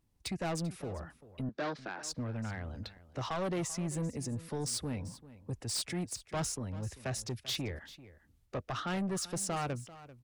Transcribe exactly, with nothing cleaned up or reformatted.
two thousand four, in Belfast, Northern Ireland, the holiday season is in full swing, with the streets bustling with festive cheer. But behind this facade of